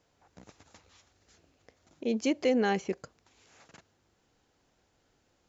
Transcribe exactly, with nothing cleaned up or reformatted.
иди ты нафиг